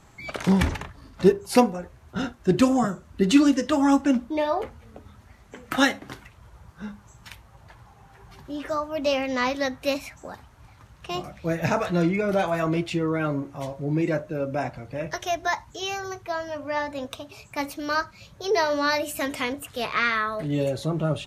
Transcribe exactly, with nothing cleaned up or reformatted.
Oh, did somebody... The door! Did you leave the door open? No. What? You go over there and I look this way. Okay? Right. Wait, how about... No, you go that way. I'll meet you around... Uh, we'll meet at the back, okay? Okay, but you look on the road in case... Because, Mo, you know, Molly sometimes get out. Yeah, sometimes...